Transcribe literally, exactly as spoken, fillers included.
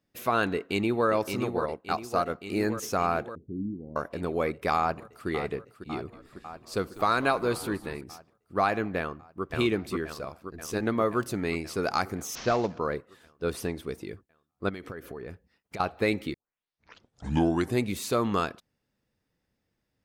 find it anywhere else anywhere, in the world outside of inside who you are and the way God created you. So find out those three things. Write them down, repeat them to yourself, and send them over to me so that I can celebrate those things with you. Let me pray for you. God, thank you. Lord, we thank you so much